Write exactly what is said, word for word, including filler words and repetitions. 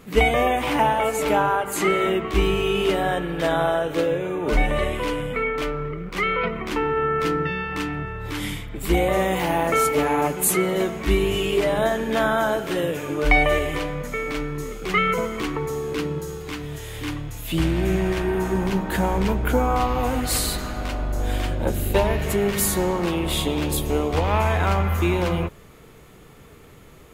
There has got to be another way. There has got to be another way. If you come across effective solutions for why I'm feeling